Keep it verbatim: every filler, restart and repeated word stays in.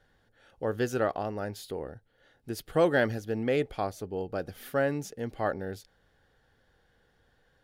or visit our online store. This program has been made possible by the friends and partners